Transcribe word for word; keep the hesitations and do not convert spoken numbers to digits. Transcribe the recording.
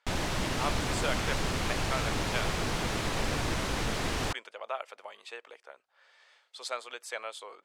Han sökte efter läktaren. Jag trodde inte att jag var där för att det var ingen tjej på läktaren. Så sen så lite senare så